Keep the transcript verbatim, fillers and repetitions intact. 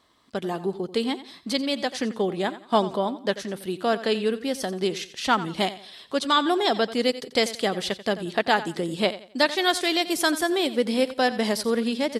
पर लागू होते हैं, जिनमें दक्षिण कोरिया, हांगकांग, दक्षिण अफ्रीका और कई यूरोपीय संघ देश शामिल हैं। कुछ मामलों में अब अतिरिक्त टेस्ट की आवश्यकता भी हटा दी गई है। दक्षिण ऑस्ट्रेलिया की संसद में एक विधेयक पर बहस हो रही है